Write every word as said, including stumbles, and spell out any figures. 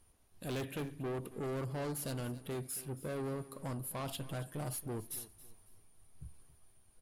Electric Boat overhauls and undertakes repair work on fast attack class boats.